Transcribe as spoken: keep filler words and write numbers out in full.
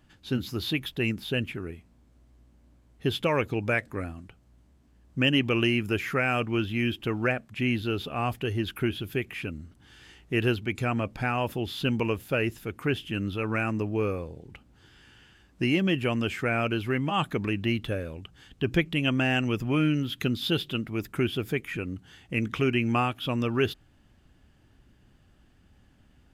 since the sixteenth century. Historical background. Many believe the shroud was used to wrap Jesus after his crucifixion. It has become a powerful symbol of faith for Christians around the world. The image on the shroud is remarkably detailed, depicting a man with wounds consistent with crucifixion, including marks on the wrist.